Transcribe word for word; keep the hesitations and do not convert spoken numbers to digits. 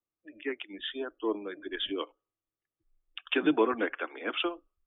διακινησία των υπηρεσιών. Και δεν μπορώ να εκταμιεύσω